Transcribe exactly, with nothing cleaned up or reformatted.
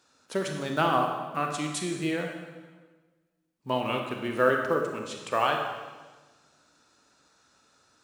Certainly not. Aren't you two here? Mona could be very pert when she tried.